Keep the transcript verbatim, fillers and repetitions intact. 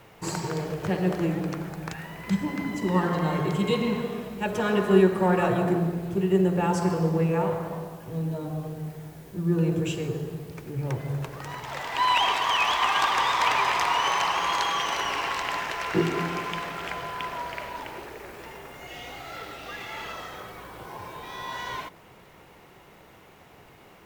Technically, too hard tonight. If you didn't have time to fill your card out, you can put it in the basket on the way out, and um, we really appreciate your help.